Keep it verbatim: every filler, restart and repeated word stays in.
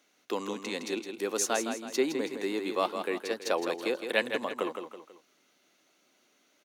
തൊണ്ണൂറ്റിയഞ്ചിൽ വ്യവസായി ജയ് മെഹ്തയെ വിവാഹം കഴിച്ച ചൗളയ്ക്ക് രണ്ട് മക്കളും.